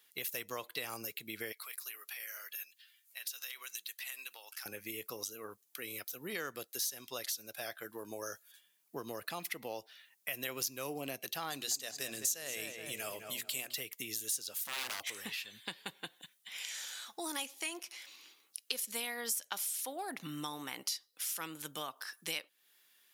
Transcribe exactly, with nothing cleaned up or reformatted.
if they broke down, they could be very quickly repaired. And And so they were the dependable kind of vehicles that were bringing up the rear, but the Simplex and the Packard were more were more comfortable. And there was no one at the time to step in and say, you know, you can't take these. This is a Ford operation. Well, and I think if there's a Ford moment from the book that